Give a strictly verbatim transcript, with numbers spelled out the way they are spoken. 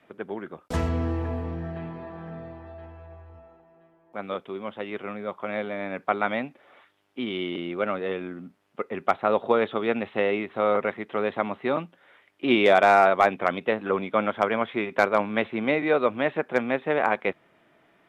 de público. Cuando estuvimos allí reunidos con él en el Parlamento y bueno, el, el pasado jueves o viernes se hizo registro de esa moción y ahora va en trámites. Lo único no sabremos si tarda un mes y medio, dos meses, tres meses a que